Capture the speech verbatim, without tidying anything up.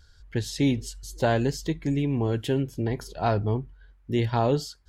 precedes stylistically Merchant's next album, "The House